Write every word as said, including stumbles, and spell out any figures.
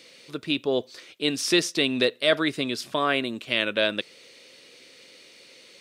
The people insisting that everything is fine in Canada and the